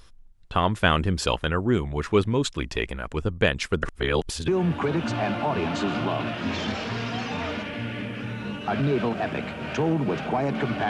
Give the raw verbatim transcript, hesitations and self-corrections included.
Tom found himself in a room which was mostly taken up with a bench for the film critics and audiences love. A naval epic told with quiet compassion.